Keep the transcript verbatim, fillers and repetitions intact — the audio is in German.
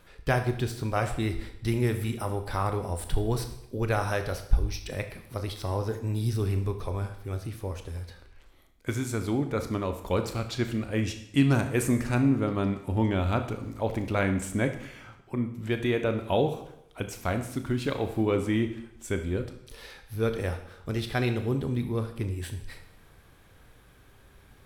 Da gibt es zum Beispiel Dinge wie Avocado auf Toast oder halt das Poached Egg, was ich zu Hause nie so hinbekomme, wie man sich vorstellt. Es ist ja so, dass man auf Kreuzfahrtschiffen eigentlich immer essen kann, wenn man Hunger hat, auch den kleinen Snack. Und wird der dann auch als feinste Küche auf hoher See serviert? Wird er. Und ich kann ihn rund um die Uhr genießen.